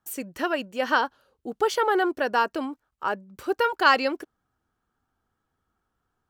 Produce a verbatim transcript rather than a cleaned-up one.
सिद्धवैद्यः उपशमनं प्रदातुम् अद्भुतं कार्यं कृतवान्।